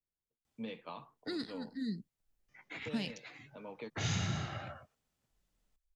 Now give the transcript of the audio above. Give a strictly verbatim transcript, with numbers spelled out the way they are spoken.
メーカー、工場うんうんうん。はい。で、まあ、お客